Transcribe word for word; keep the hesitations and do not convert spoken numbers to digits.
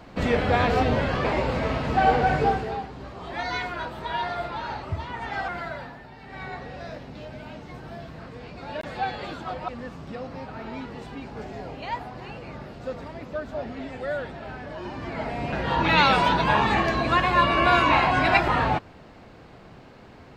In this gilded, I need to speak with you. Yes, please. So tell me first of all, who you're wearing. No, you want to have a moment.